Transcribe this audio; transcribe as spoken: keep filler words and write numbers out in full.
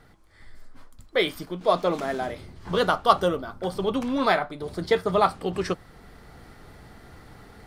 Basic, cu toată lumea îl are. Bă, da, toată lumea. O să mă duc mult mai rapid, o să încerc să vă las totuși o...